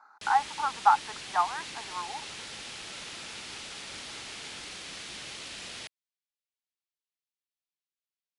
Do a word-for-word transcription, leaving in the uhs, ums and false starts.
I suppose about sixty dollars as a rule.